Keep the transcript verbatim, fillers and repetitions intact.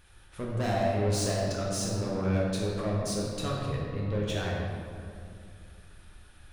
From there he was sent on similar work to the province of Tonkin, Indochina.